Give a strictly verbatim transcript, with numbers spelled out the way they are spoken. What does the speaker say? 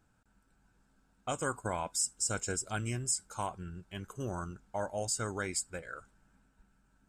Other crops such as onions, cotton, and corn are also raised there.